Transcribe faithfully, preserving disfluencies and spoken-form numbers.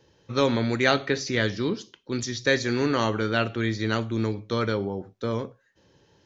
El guardó Memorial Cassià Just consisteix en una obra d'art original d'una autora o autor